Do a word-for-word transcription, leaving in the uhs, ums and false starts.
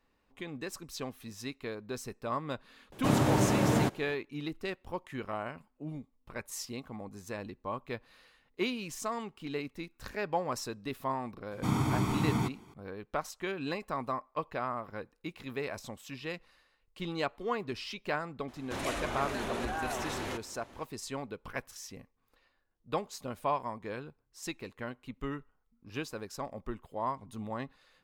Aucune description physique de cet homme. Tout ce qu'on sait, c'est qu'il était procureur ou praticien, comme on disait à l'époque, et il semble qu'il a été très bon à se défendre, à plaider, parce que l'intendant Hocquart écrivait à son sujet qu'il n'y a point de chicane dont il ne soit capable dans l'exercice de sa profession de praticien. Donc, c'est un fort en gueule, c'est quelqu'un qui peut, juste avec ça, on peut le croire, du moins,